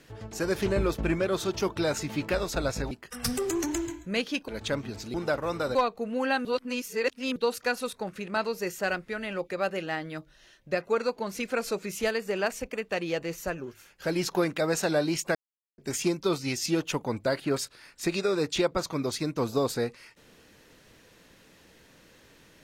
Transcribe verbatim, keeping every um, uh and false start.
Se definen los primeros ocho clasificados a la segunda. México, la Champions League, segunda ronda de... acumulan dos casos confirmados de sarampión en lo que va del año, de acuerdo con cifras oficiales de la Secretaría de Salud. Jalisco encabeza la lista con setecientos dieciocho contagios, seguido de Chiapas con doscientos doce.